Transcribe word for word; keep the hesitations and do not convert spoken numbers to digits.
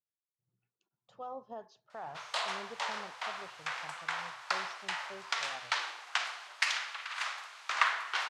Twelve Heads Press, an independent publishing company, is based in Bayswater.